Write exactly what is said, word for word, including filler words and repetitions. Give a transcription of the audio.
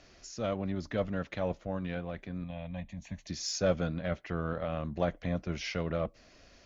uh, when he was governor of California, like in uh, nineteen sixty-seven, after um, Black Panthers showed up